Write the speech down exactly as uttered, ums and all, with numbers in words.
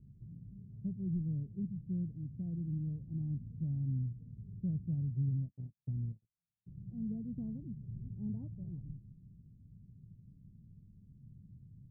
hopefully people are interested and excited, and we'll announce um, sales strategy and whatnot down the road. And Red is already and out there.